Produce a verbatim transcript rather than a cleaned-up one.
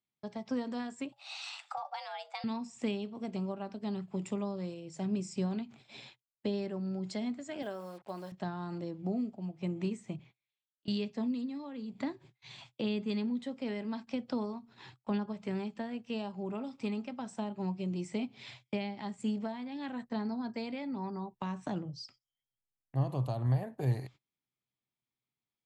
¿Lo estás estudiando es así? Co bueno, ahorita no sé, porque tengo rato que no escucho lo de esas misiones, pero mucha gente se graduó cuando estaban de boom, como quien dice. Y estos niños ahorita eh, tienen mucho que ver más que todo con la cuestión esta de que a juro los tienen que pasar, como quien dice, eh, así vayan arrastrando materia, no, no, pásalos. No, totalmente.